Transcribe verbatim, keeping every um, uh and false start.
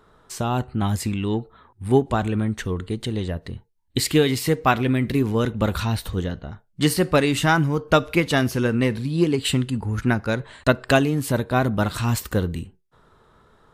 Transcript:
सात नाज़ी लोग वो पार्लियामेंट छोड़ के चले जाते। इसकी वजह से पार्लियामेंट्री वर्क बर्खास्त हो जाता, जिससे परेशान हो तब के चांसलर ने री इलेक्शन की घोषणा कर तत्कालीन सरकार बर्खास्त कर दी।